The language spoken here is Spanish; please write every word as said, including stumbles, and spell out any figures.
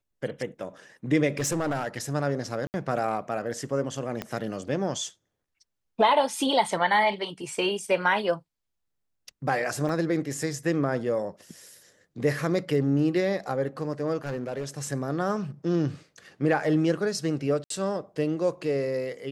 Perfecto. Dime, ¿qué semana, qué semana vienes a verme para, para ver si podemos organizar y nos vemos? Claro, sí, la semana del veintiséis de mayo. Vale, la semana del veintiséis de mayo. Déjame que mire a ver cómo tengo el calendario esta semana. Mm, Mira, el miércoles veintiocho tengo que